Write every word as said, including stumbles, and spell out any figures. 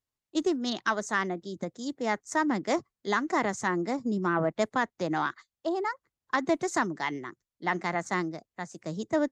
ඉතින් මේ අවසාන ගීත කීපයත් සමග ලංකා රසාංග නිමාවටපත් වෙනවා. එහෙනම් අදට සමුගන්නම්. ලංකා රසාංග රසික හිතවතුන්